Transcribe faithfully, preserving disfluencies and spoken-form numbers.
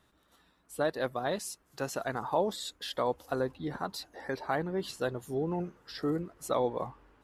Seit er weiß, dass er eine Hausstauballergie hat, hält Heinrich seine Wohnung schön sauber.